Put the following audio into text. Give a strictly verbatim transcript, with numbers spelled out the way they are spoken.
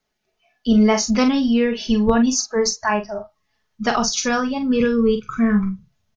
In less than a year he won his first title, the Australian middleweight crown.